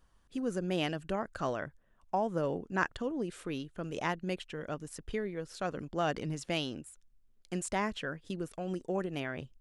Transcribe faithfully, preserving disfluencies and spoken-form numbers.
He was a man of dark color, although not totally free from the admixture of the superior Southern blood in his veins. In stature, he was only ordinary,